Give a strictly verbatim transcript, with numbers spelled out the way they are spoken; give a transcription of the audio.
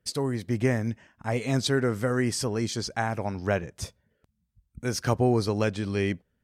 Stories begin, I answered a very salacious ad on Reddit. This couple was allegedly